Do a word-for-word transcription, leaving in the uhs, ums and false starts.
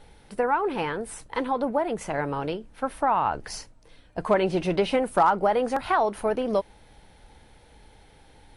their own hands and hold a wedding ceremony for frogs. According to tradition, frog weddings are held for the local